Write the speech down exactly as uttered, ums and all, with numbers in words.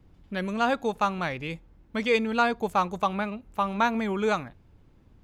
ไหนมึงเล่าให้กูฟังใหม่ดิเมื่อกี้ไอ้นุ้ยเล่าให้กูฟังกูฟังแม่งฟังแม่งไม่รู้เรื่องอ่ะ